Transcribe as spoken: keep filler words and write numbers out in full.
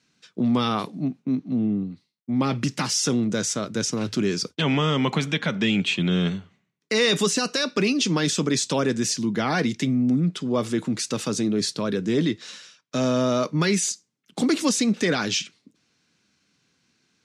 uma, um, um, uma habitação dessa, dessa natureza. É uma, uma coisa decadente, né? É, você até aprende mais sobre a história desse lugar e tem muito a ver com o que você tá fazendo a história dele. Uh, mas como é que você interage?